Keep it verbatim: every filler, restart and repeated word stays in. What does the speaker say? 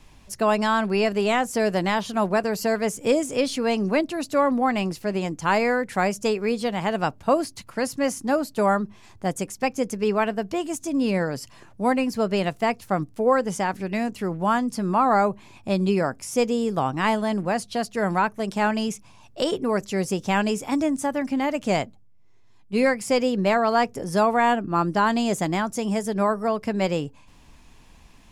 What's going on? We have the answer. The National Weather Service is issuing winter storm warnings for the entire tri-state region ahead of a post-Christmas snowstorm that's expected to be one of the biggest in years. Warnings will be in effect from four this afternoon through one tomorrow in New York City, Long Island, Westchester, and Rockland counties, eight North Jersey counties, and in southern Connecticut. New York City Mayor-elect Zohran Mamdani is announcing his inaugural committee.